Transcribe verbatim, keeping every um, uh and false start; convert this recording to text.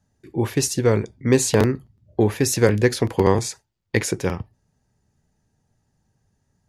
au Festival Messiaen, au Festival d'Aix-en-Provence, et cetera.